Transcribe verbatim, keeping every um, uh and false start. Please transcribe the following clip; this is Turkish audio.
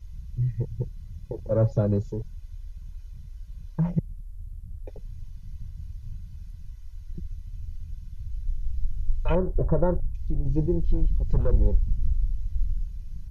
Fotoğraf sahnesi. Ben o kadar küçükken izledim ki hiç hatırlamıyorum.